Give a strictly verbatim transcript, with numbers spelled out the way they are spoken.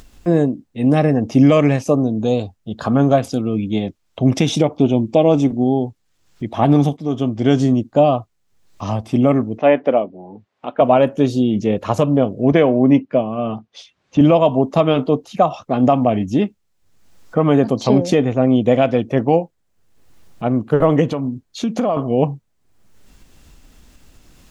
는 옛날에는 딜러를 했었는데 이 가면 갈수록 이게 동체 시력도 좀 떨어지고 이 반응 속도도 좀 느려지니까 아 딜러를 못 하겠더라고. 아까 말했듯이 이제 다섯 명 오 대 오니까 딜러가 못하면 또 티가 확 난단 말이지. 그러면 이제 또 그치. 정치의 대상이 내가 될 테고 난 그런 게 좀 싫더라고.